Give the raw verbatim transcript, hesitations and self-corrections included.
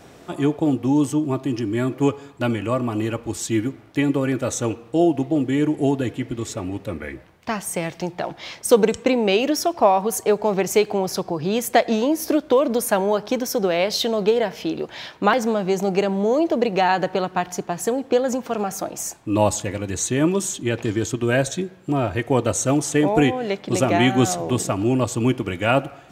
Eu conduzo um atendimento da melhor maneira possível, tendo a orientação ou do bombeiro ou da equipe do SAMU também. Tá certo, então. Sobre primeiros socorros, eu conversei com o socorrista e instrutor do SAMU aqui do Sudoeste, Nogueira Filho. Mais uma vez, Nogueira, muito obrigada pela participação e pelas informações. Nós que agradecemos e a T V Sudoeste, uma recordação sempre os amigos do SAMU, nosso muito obrigado.